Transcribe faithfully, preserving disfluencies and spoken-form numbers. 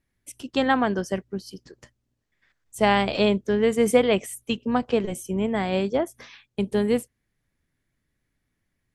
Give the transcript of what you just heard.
Es que ¿quién la mandó a ser prostituta? O sea, entonces es el estigma que les tienen a ellas. Entonces,